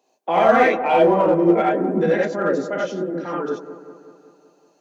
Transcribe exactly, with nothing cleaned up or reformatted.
All right, I want to move on. The next part is questions and conversation.